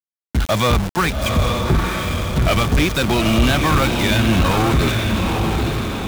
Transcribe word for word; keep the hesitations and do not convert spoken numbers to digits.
of a breakthrough, of a beat that will never again know the